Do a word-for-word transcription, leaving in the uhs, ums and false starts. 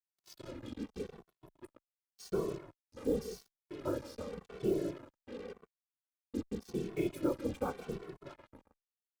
So this parcel here, you can see atrial contraction.